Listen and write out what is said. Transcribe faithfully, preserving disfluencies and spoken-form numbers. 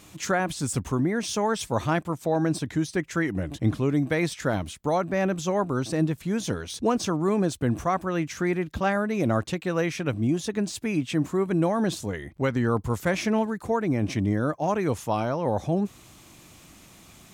Traps is the premier source for high-performance acoustic treatment, including bass traps, broadband absorbers, and diffusers. Once a room has been properly treated, clarity and articulation of music and speech improve enormously. Whether you're a professional recording engineer, audiophile, or home